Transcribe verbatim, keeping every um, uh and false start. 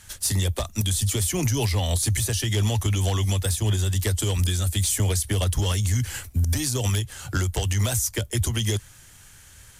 s'il n'y a pas de situation d'urgence. Et puis sachez également que devant l'augmentation des indicateurs des infections respiratoires aiguës, désormais le port du masque est obligatoire.